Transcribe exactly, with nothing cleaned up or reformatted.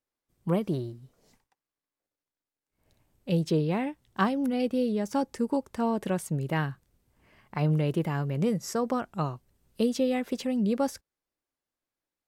Ready. 에이제이알 I'm Ready에 이어서 두 곡 더 들었습니다. I'm Ready 다음에는 Sober Up, 에이제이알 featuring 리버스